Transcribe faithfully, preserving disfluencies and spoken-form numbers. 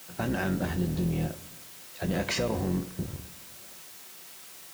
أنعم أهل الدنيا، يعني أكثرهم